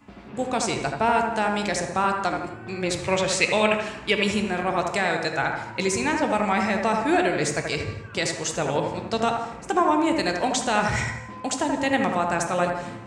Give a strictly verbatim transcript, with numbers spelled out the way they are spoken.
Kuka siitä päättää, mikä se päättämisprosessi on ja mihin ne rahat käytetään. Eli sinänsä varmaan ihan jotain hyödyllistäkin keskustelua, mutta tota, sitä mä vaan mietin, että onko tää, onko tää nyt enemmän vaan tää tällainen